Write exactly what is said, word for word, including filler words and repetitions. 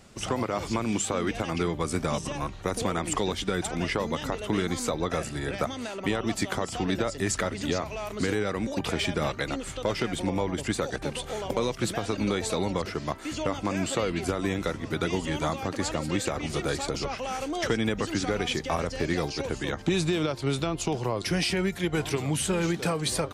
რომ რაჰმან მუსაევი თანამდებობაზე დააბრუნონ. რაც მან ამ სკოლაში დაიწყო მუშაობა, ქართული ენის სწავლა გაძლიერდა. მე არ ვიცი ქართული და ეს კარგია. მე რა რომ კუთხეში დააყენა. ბავშვების მომავლისთვის აკეთებს. ყველაფრის ფასად უნდა ისწავლონ ბავშვებმა. რაჰმან მუსაევი ძალიან კარგი პედაგოგია და ამ ფაქტის გამო ის არ უნდა დაისაჯოს. ჩვენი ნებართვის გარეშე არაფერი გაუკეთებია. ჩვენ შევიკრიბეთ, რომ მუსაევი თავის